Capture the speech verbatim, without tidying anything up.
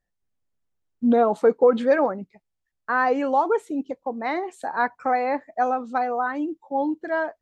Não, foi Code Verônica. Aí, logo assim que começa, a Claire ela vai lá e encontra